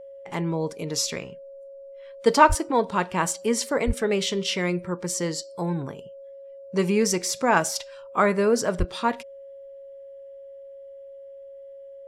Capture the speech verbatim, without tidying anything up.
and mold industry. The Toxic Mold Podcast is for information sharing purposes only. The views expressed are those of the podcast